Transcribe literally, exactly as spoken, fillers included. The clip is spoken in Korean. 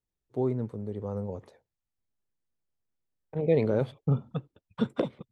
보이는 분들이 많은 것 같아요. 편견인가요?